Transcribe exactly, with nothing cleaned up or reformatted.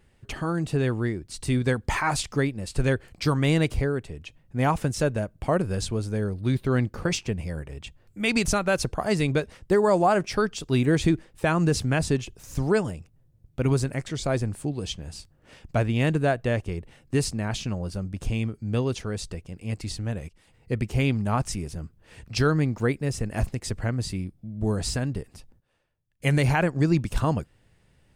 turn to their roots, to their past greatness, to their Germanic heritage. And they often said that part of this was their Lutheran Christian heritage. Maybe it's not that surprising, but there were a lot of church leaders who found this message thrilling, but it was an exercise in foolishness. By the end of that decade, this nationalism became militaristic and anti-Semitic. It became Nazism. German greatness and ethnic supremacy were ascendant, and they hadn't really become a